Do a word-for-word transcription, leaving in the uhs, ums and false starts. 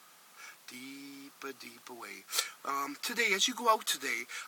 deeper, deeper way. Um, today, as you go out today,